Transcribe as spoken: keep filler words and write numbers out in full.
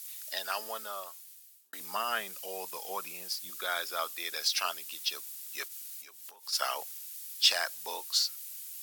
And I want to remind all the audience, you guys out there that's trying to get your, your, your books out, chapbooks,